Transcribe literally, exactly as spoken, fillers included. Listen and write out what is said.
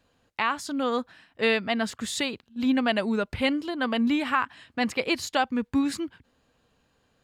er sådan noget, øh, man har skulle se lige når man er ude at pendle, når man lige har, man skal et stop med bussen,